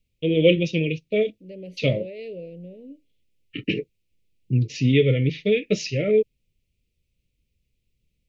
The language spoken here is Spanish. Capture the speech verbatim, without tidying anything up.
No me vuelvas a molestar. Demasiado Chao. ego, ¿no? Sí, para mí fue demasiado.